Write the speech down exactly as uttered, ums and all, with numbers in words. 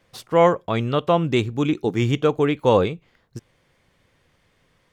ৰাষ্ট্ৰৰ অন্যতম দেশ বুলি অভিহিত কৰি কয়